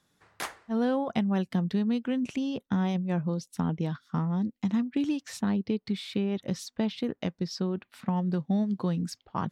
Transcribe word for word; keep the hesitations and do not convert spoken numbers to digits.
Hello and welcome to Immigrantly. I am your host Sadia Khan, and I'm really excited to share a special episode from the Homegoings podcast.